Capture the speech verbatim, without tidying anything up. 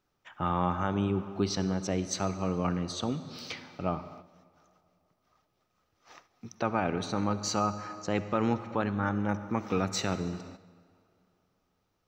हामी यो क्वेशनमा चाहिँ छलफल गर्नेछौँ र तपाईहरु समक्ष चाहिँ प्रमुख परिमाणात्मक लक्ष्यहरू